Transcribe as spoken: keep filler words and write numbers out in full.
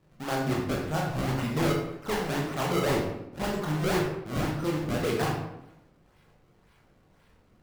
mà điểm tận phát là chín D không tám sáu bảy hai chín D năm không bảy bảy năm.